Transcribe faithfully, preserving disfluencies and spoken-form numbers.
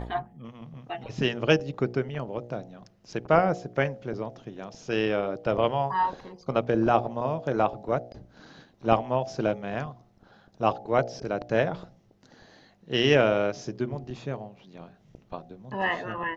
Voilà. C'est une vraie dichotomie en Bretagne, hein. C'est pas, c'est pas une plaisanterie, hein. C'est, euh, t'as vraiment Ah, ok. ce qu'on appelle l'Armor et l'Argoat. L'Armor, c'est la mer. L'Argoat, c'est la terre. Et euh, c'est deux mondes différents, je dirais. Enfin, deux mondes Ouais, ouais, différents. ouais.